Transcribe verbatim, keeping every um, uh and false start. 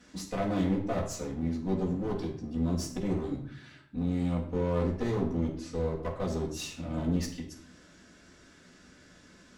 страна имитации. Мы из года в год это демонстрируем. Мы по ритейлу будет показывать низкий